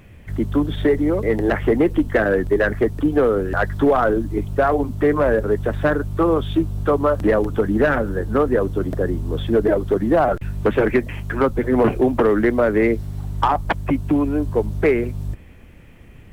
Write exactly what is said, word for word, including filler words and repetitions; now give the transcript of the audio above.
actitud serio. En la genética del argentino actual está un tema de rechazar todo síntoma de autoridad, no de autoritarismo, sino de autoridad. Los argentinos no tenemos un problema de aptitud con P,